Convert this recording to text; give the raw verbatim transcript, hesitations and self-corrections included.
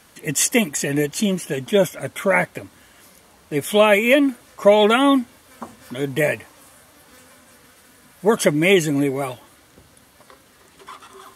it stinks, and it seems to just attract them. They fly in, crawl down, they're dead. Works amazingly well.